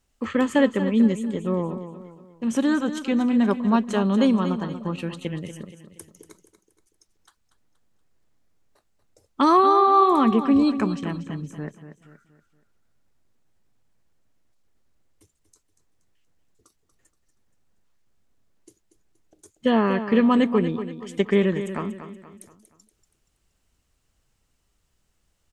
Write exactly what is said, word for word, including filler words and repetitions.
降らされてもいいんですけど、でもそれだと地球のみんなが困っちゃうので、今あなたに交渉してるんですよ。ああ、逆にいいかもしれませんね、それ。じゃあ、車猫にしてくれるんですか？